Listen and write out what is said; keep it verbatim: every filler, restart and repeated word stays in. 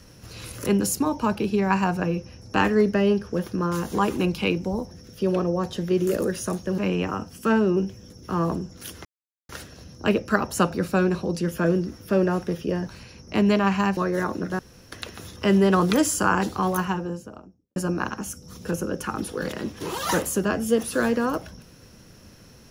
In the small pocket here, I have a battery bank with my lightning cable if you want to watch a video or something. A uh, phone, um, like it props up your phone, holds your phone phone up if you, and then I have while you're out and about. And then on this side, all I have is a, is a mask because of the times we're in. But so that zips right up.